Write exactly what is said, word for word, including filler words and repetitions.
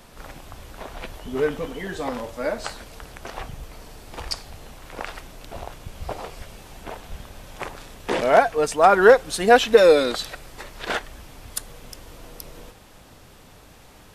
Go ahead and put my ears on real fast. Alright, let's light her up and see how she does.